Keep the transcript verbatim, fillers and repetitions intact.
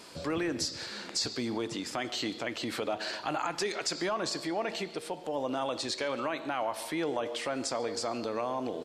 Brilliant to be with you. Thank you. Thank you for that. And I do, to be honest, if you want to keep the football analogies going, right now I feel like Trent Alexander-Arnold.